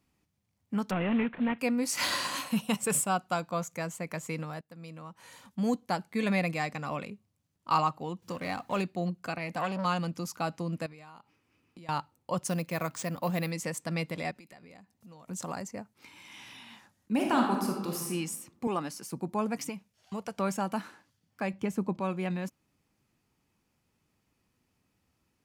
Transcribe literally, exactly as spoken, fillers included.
No toi on yksi näkemys ja se saattaa koskea sekä sinua että minua, mutta kyllä meidänkin aikana oli alakulttuuria, oli punkkareita, oli maailmantuskaa tuntevia ja otsonikerroksen ohenemisesta meteliä pitäviä nuorisolaisia. Meitä on kutsuttu siis pullamössö sukupolveksi, mutta toisaalta kaikkia sukupolvia myös.